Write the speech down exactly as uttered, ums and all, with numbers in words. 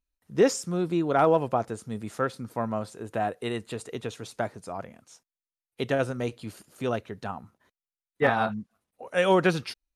This movie, what I love about this movie, first and foremost, is that it is just it just respects its audience. It doesn't make you feel like you're dumb. Yeah. Um, or, or it doesn't